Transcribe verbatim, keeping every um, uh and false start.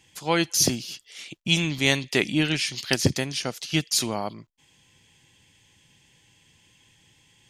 freut sich, ihn während der irischen Präsidentschaft hier zu haben.